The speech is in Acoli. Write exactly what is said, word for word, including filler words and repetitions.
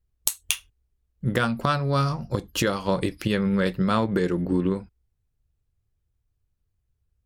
Gang kwanwa ocoko i piem ngwec ma obedo gulu.